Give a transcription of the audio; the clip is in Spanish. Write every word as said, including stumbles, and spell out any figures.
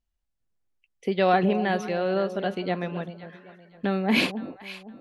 Si yo voy al gimnasio dos horas y ya me muero. No me imagino.